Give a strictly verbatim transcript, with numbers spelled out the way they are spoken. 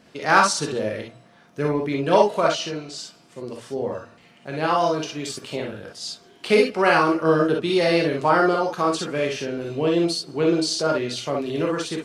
asked today, there will be no questions from the floor. And now I'll introduce the candidates. Kate Brown earned a B A in Environmental Conservation and Williams Women's Studies from the University of